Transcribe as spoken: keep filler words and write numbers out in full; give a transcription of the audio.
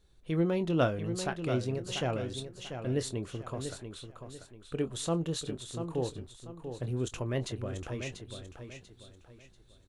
He remained alone he and remained sat alone gazing at the shallows and listening for the Cossacks. But it was some distance from the cordon, and he was tormented by impatience.